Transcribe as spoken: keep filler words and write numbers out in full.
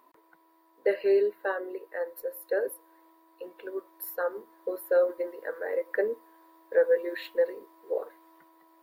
The Hale family ancestors include some who served in the American Revolutionary War.